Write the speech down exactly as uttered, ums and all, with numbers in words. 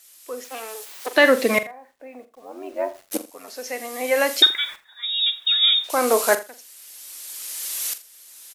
pues Taro tenía a Rini como amiga, no conoce a Serena y a la chica cuando Haruka